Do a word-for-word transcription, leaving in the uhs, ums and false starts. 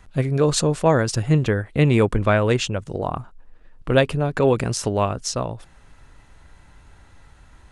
I can go so far as to hinder any open violation of the law, but I cannot go against the law itself.